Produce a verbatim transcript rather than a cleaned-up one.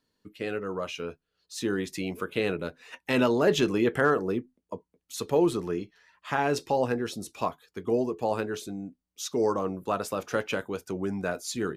Canada-Russia series team for Canada, and allegedly, apparently, uh, supposedly, has Paul Henderson's puck, the goal that Paul Henderson scored on Vladislav Tretiak with to win that series.